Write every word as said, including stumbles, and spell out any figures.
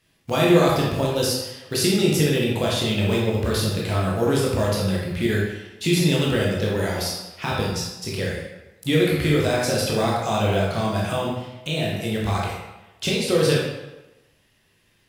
Why endure often pointless, exceedingly intimidating questioning and wait while the person at the counter orders the parts on their computer, choosing the only brand that their warehouse happens to carry. You have a computer with access to rock auto dot com at home and in your pocket. Chain stores have